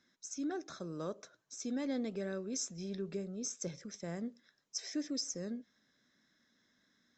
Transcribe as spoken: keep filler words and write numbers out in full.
Simmal txelleḍ, simmal anagraw-is d yilugan-is ttehtutan, tteftutusen.